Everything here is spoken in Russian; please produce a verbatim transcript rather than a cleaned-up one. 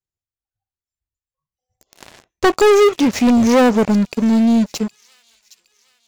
покажите фильм жаворонки на нити